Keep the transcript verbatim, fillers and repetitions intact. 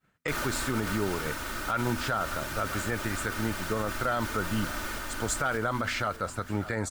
È questione di ore, annunciata dal presidente degli Stati Uniti Donald Trump, di spostare l'ambasciata statunitense